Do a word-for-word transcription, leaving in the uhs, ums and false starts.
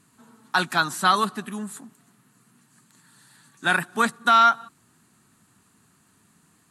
alcanzado este triunfo? La respuesta